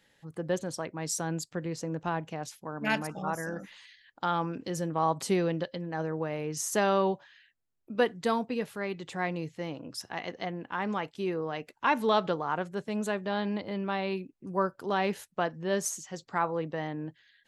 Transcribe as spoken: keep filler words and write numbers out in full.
with the business. Like my son's producing the podcast for me. That's my awesome. daughter um, is involved too in, in other ways. So, but don't be afraid to try new things. I, and I'm like you, like I've loved a lot of the things I've done in my work life, but this has probably been